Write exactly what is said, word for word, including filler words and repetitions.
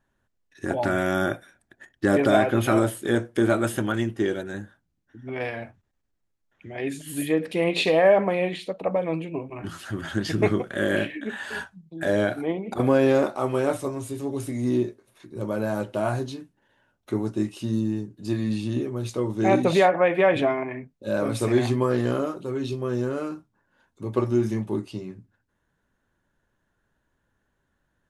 Já Bom, tá, já tá pesado cansado, já. é pesado a semana inteira, né? É, mas do jeito que a gente é, amanhã a gente tá trabalhando de novo, né? De novo. É, é, Nem. amanhã, amanhã só não sei se vou conseguir trabalhar à tarde, porque eu vou ter que dirigir, mas Ah, tu talvez, via... vai viajar, né? é, Tá mas talvez de certo. manhã, talvez de manhã eu vou produzir um pouquinho.